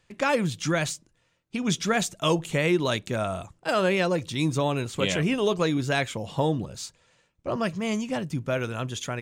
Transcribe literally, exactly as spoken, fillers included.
The guy who's dressed, he was dressed okay, like, uh, I don't know, yeah, like jeans on and a sweatshirt. Yeah. He didn't look like he was actual homeless. But I'm like, man, you got to do better than I'm just trying to